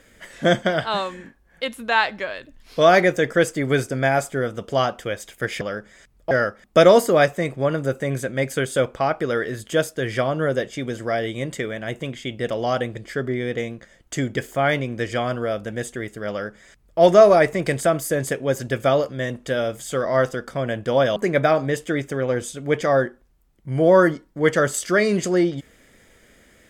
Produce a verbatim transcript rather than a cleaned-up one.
um, it's that good. Well, Agatha Christie was the master of the plot twist, for sure. But also, I think one of the things that makes her so popular is just the genre that she was writing into, and I think she did a lot in contributing to defining the genre of the mystery thriller. Although I think in some sense it was a development of Sir Arthur Conan Doyle. Something about mystery thrillers which are more, which are strangely